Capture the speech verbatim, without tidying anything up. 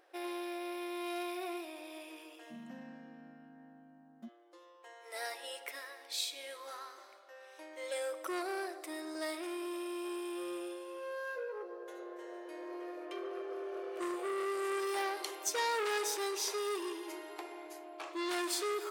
那一刻是我流过的泪，不要叫我相信流星